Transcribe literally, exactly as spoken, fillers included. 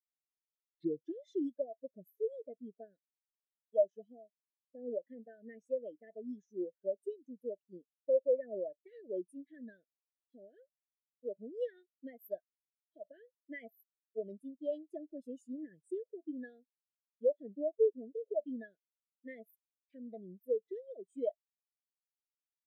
这真是一个不可思议的地方。有时候，当我看到那些伟大的艺术和建筑作品，都会让我大为惊叹呢。好啊，我同意啊，麦斯。好吧，麦斯，我们今天将会学习哪些货币呢？有很多不同的货币呢。麦斯，它们的名字真有趣。